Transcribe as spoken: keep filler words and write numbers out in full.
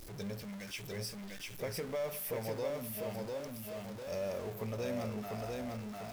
ودنيته ما كانتش كويسه ما كانتش فاكر بقى في رمضان في رمضان آه وكنا دايما وكنا دايما